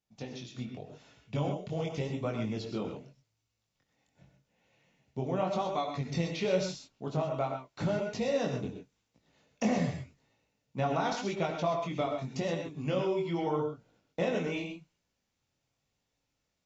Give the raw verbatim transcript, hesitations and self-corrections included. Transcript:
Contentious people. Don't point to anybody in this building. But we're not talking about contentious. We're talking about contend. Now, last week I talked to you about contend. Know your enemy.